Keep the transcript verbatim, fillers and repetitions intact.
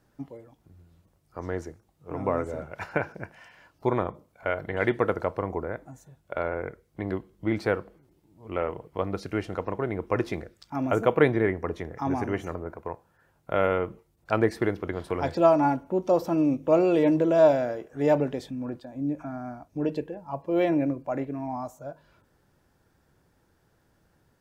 போயிடும். அமேசிங். ரொம்ப அழகாக. பூர்ணா, நீங்கள் அடிப்பட்டதுக்கு அப்புறம் கூட நீங்கள் வீல் சேர் இல்லை வந்த சுச்சுவேஷனுக்கு அப்புறம் கூட நீங்கள் படிச்சிங்க. அதுக்கப்புறம் இன்ஜினியரிங் படிச்சிங்க இந்த சுச்சுவேஷன் நடந்ததுக்கப்புறம். அந்த எக்ஸ்பீரியன்ஸ் பற்றி கொஞ்சம் சொல்லுங்கள். ஆக்சுவலாக நான் டூ தௌசண்ட் டுவெல் எண்டில் ரீஹாபிலிட்டேஷன் முடித்தேன். இன்ஜி முடிச்சுட்டு அப்போவே எனக்கு எனக்கு படிக்கணும் ஆசை.